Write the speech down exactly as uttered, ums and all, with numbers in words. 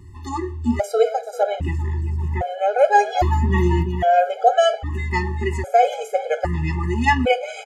Y las ovejas no saben qué hacer. En el rebaño, de comer, están presas ahí, dicen, pero también de hambre.